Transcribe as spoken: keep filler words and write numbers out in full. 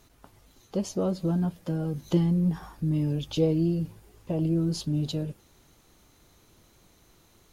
This was one of the then Mayor Jerry Pelleo's major